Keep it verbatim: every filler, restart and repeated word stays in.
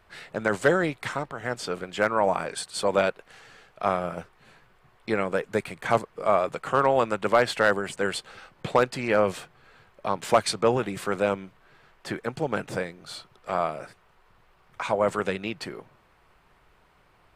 And they're very comprehensive and generalized, so that uh, you know they they can cover uh, the kernel and the device drivers. There's plenty of um, flexibility for them to implement things uh, however they need to.